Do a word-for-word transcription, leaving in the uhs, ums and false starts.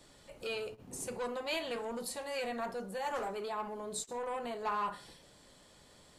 E secondo me l'evoluzione di Renato Zero la vediamo non solo nella